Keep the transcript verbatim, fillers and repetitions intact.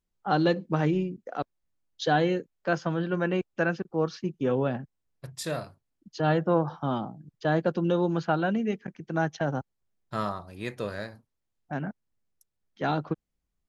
अलग भाई। अब चाय का समझ लो, मैंने एक तरह से कोर्स ही किया हुआ है। अच्छा। चाय तो हाँ, चाय का तुमने वो मसाला नहीं देखा कितना अच्छा था, हाँ ये तो है। है ना? क्या खुश